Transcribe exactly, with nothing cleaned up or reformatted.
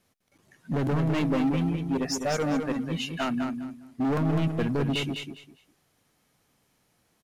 Le donne e i bambini vi restarono per dieci anni, gli uomini per dodici.